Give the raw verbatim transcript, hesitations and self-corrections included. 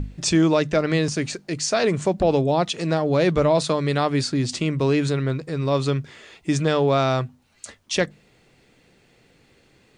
too, like that. I mean, it's ex- exciting football to watch in that way, but also, I mean, obviously his team believes in him and, and loves him. He's no uh, check